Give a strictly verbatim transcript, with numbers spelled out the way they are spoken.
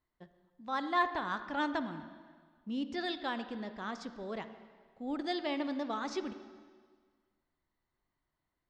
വല്ലാത്ത ആക്രാന്തമാണ്. മീറ്ററിൽ കാണിക്കുന്ന കാശ് പോരാ, കൂടുതൽ വേണമെന്ന് വാശി പിടി